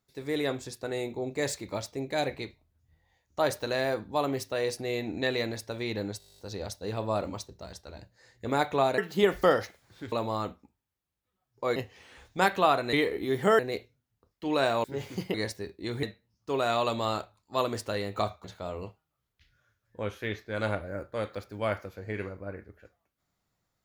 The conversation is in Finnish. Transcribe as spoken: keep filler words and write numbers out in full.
Sitten Williamsista niin kuin keskikastin kärki taistelee valmistajissa niin neljännestä viidennestä sijasta, ihan varmasti taistelee. Ja McLaren here first olemaan oikein. McLaren you heard niin tulee oikeasti tulee olemaan valmistajien kakkoskaudella. Olisi siistiä nähdä ja toivottavasti vaihtaa sen hirveän värityksen.